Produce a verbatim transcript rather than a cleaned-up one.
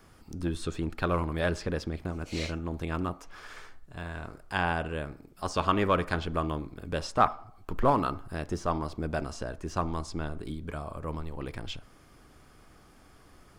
du så fint kallar honom, jag älskar det smeknamnet mer än någonting annat, är, alltså han har ju varit kanske bland de bästa på planen, tillsammans med Benazer, tillsammans med Ibra och Romagnoli kanske.